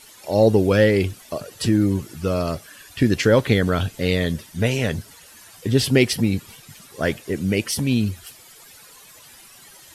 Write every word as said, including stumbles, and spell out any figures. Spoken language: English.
all the way uh, to the to the trail camera, and man, it just makes me like it makes me